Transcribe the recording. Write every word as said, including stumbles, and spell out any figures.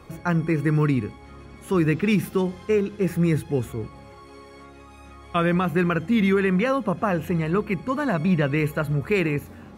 antes de morir. Soy de Cristo, Él es mi esposo. Además del martirio, el enviado papal señaló que toda la vida de estas mujeres